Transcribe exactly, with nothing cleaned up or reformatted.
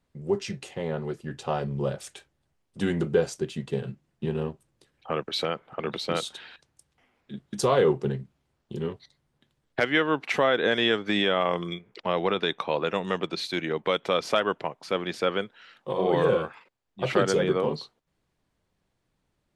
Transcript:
what you can with your time left, doing the best that you can, you know? one hundred percent. one hundred percent. Just, it's eye-opening, you know? Have you ever tried any of the um uh, what are they called? I don't remember the studio, but uh, Cyberpunk seventy-seven, Oh or yeah, you I tried played any of Cyberpunk. those?